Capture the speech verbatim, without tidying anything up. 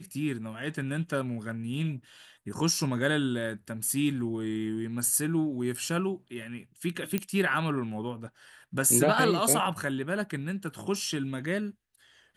كتير نوعية ان انت مغنيين يخشوا مجال التمثيل وي- ويمثلوا ويفشلوا، يعني في ك- في كتير عملوا الموضوع ده. بس ده بقى حقيقي فعلا. الأصعب خلي بالك ان انت تخش المجال